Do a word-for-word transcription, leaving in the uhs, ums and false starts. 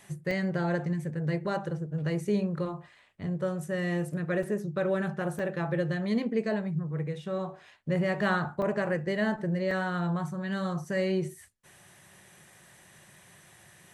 setenta, ahora tiene setenta y cuatro, setenta y cinco. Entonces me parece súper bueno estar cerca, pero también implica lo mismo, porque yo desde acá por carretera tendría más o menos seis